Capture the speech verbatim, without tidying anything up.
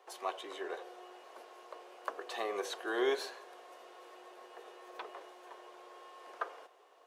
It's much easier to retain the screws.